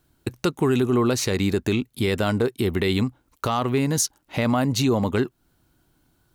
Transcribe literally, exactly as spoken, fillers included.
രക്തക്കുഴലുകളുള്ള ശരീരത്തിൽ ഏതാണ്ട് എവിടെയും കാവേർനസ് ഹെമാൻജിയോമകൾ